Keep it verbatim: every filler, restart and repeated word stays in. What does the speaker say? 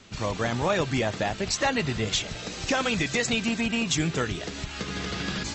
Program Royal B F F Extended Edition. Coming to Disney D V D June thirtieth.